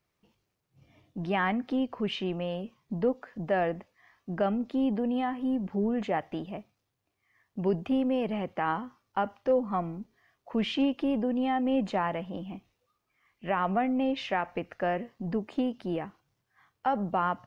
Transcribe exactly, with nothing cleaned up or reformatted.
ज्ञान की खुशी में दुख दर्द गम की दुनिया ही भूल जाती है। बुद्धि में रहता अब तो हम खुशी की दुनिया में जा रहे हैं। रावण ने श्रापित कर दुखी किया, अब बाप